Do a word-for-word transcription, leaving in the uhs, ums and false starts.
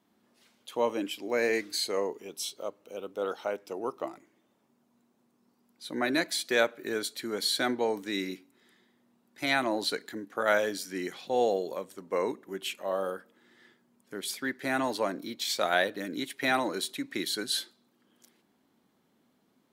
twelve inch leg, so it's up at a better height to work on. So my next step is to assemble the panels that comprise the hull of the boat, which are, there's three panels on each side, and each panel is two pieces.